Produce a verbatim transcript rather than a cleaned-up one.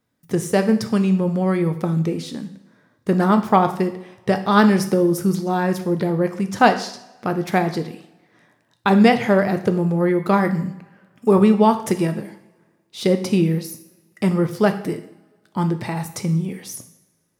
The seven twenty Memorial Foundation, the nonprofit that honors those whose lives were directly touched by the tragedy. I met her at the Memorial Garden, where we walked together, shed tears, and reflected on the past ten years.